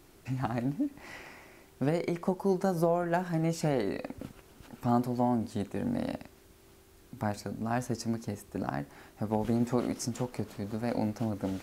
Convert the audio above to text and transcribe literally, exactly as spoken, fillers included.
yani. Ve ilkokulda zorla hani şey pantolon giydirmeye başladılar. Saçımı kestiler. Ve bu benim çok, için çok kötüydü ve unutamadığım